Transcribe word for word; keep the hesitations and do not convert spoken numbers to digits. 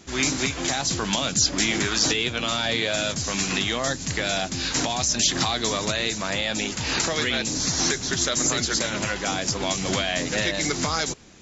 We we cast for months. We it was Dave and I uh, from New York, uh, Boston, Chicago, L A, Miami. Probably met six or seven hundred, six or seven hundred guys along the way. Picking the five.